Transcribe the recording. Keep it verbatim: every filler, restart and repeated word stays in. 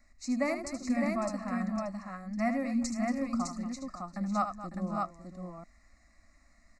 She then took her by the hand, by the hand, led her into the little cottage, and locked the door.